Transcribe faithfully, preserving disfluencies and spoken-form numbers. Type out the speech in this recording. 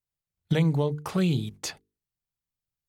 lingual cleat,